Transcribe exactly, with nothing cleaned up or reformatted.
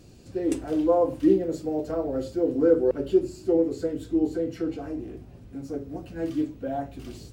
State. I love being in a small town where I still live, where my kids still went to the same school, same church I did. And it's like, what can I give back to this